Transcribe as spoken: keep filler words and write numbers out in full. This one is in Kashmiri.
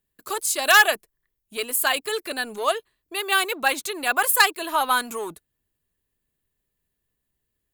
مےٚ کھوٚت شرارت ییٚلہ سایکل کٕنن وول مےٚ میانہ بجٹہٕ نیبر سایکل ہاوان روٗد۔